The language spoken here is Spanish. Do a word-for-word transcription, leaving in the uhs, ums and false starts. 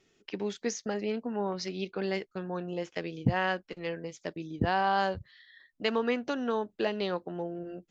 que busco es más bien como seguir con la, como en la estabilidad, tener una estabilidad. De momento no planeo como un